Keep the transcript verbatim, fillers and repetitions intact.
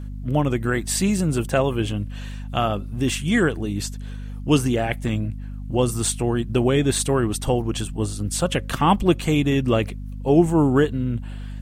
one of the great seasons of television, uh, this year at least, was the acting, was the story, the way the story was told, which is was in such a complicated, like overwritten